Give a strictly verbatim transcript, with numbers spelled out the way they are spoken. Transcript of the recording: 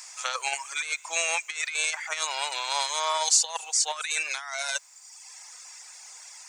فأهلكوا بريح صرصر عاتية